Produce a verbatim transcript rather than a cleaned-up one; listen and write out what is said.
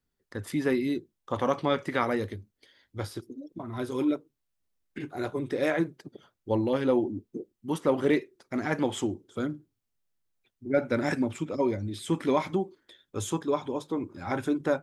كانت في زي ايه قطرات ميه بتيجي عليا كده. بس في الآخر انا عايز اقول لك، انا كنت قاعد، والله لو بص لو غرقت انا قاعد مبسوط، فاهم؟ بجد انا قاعد مبسوط قوي، يعني الصوت لوحده، الصوت لوحده اصلا، عارف انت،